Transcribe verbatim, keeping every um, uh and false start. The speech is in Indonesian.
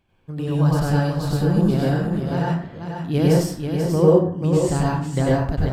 dewasa yang sesungguhnya, yes, yes, lo bisa dapat